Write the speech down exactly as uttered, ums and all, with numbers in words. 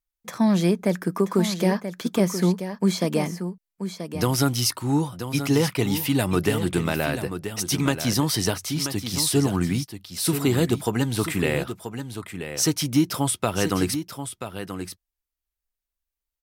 étrangers tels que Kokoschka, Picasso ou Chagall. Dans un discours, Hitler qualifie l'art moderne de malade, stigmatisant ces artistes qui, selon lui, souffriraient de problèmes oculaires. Cette idée transparaît dans l'expression.